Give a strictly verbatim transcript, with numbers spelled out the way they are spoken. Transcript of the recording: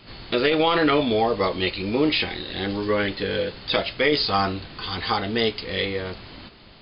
Now they want to know more about making moonshine, and we're going to touch base on, on how to make a uh,